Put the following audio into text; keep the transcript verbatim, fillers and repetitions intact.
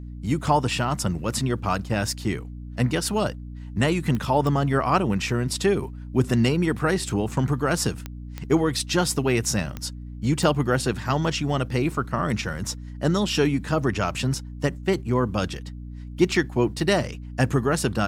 You call the shots on what's in your podcast queue. And guess what? Now you can call them on your auto insurance too with the Name Your Price tool from Progressive. It works just the way it sounds. You tell Progressive how much you want to pay for car insurance, and they'll show you coverage options that fit your budget. Get your quote today at progressive dot